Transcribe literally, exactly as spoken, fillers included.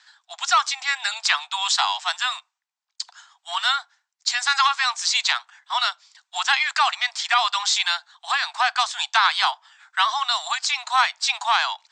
我不知道今天能讲多少，反正我呢前三章会非常仔细讲，然后呢我在预告里面提到的东西呢，我会很快告诉你大要，然后呢我会尽快尽快哦